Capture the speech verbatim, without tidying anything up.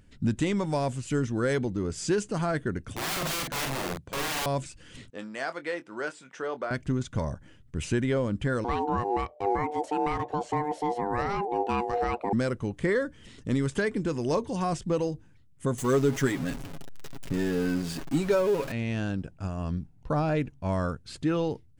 The team of officers were able to assist the hiker to climb over the pull-offs and navigate the rest of the trail back to his car. Presidio and Tara Lee emergency medical services arrived and gave the hiker medical care, and he was taken to the local hospital for further treatment. His ego and um, pride are still